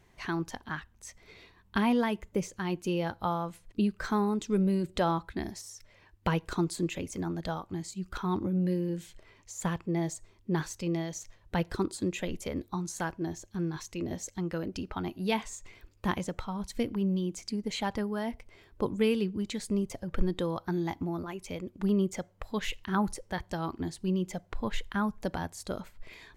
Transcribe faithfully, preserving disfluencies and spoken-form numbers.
counteract. I like this idea of you can't remove darkness by concentrating on the darkness. You can't remove sadness, nastiness by concentrating on sadness and nastiness and going deep on it. Yes, that is a part of it. We need to do the shadow work, but really we just need to open the door and let more light in. We need to push out that darkness. We need to push out the bad stuff